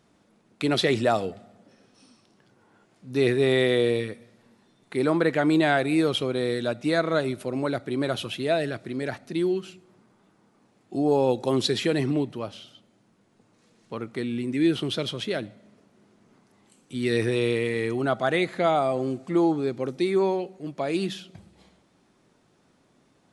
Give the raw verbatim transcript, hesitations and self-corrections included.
que no sea aislado. Desde que el hombre camina erguido sobre la tierra y formó las primeras sociedades, las primeras tribus, hubo concesiones mutuas, porque el individuo es un ser social. Y desde una pareja, un club deportivo, un país,